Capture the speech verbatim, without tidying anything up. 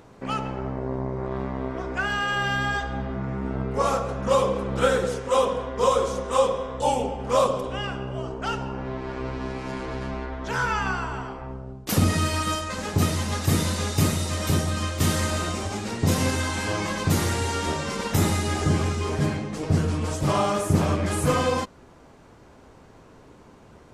Quatro, pronto, três, pronto, dois, pronto, um, pronto. Já! O tempo nos passa a missão.